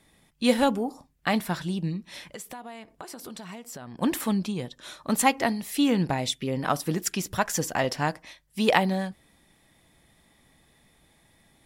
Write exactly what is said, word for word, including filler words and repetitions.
Ihr Hörbuch Einfach lieben ist dabei äußerst unterhaltsam und fundiert und zeigt an vielen Beispielen aus Wilitzkis Praxisalltag, wie eine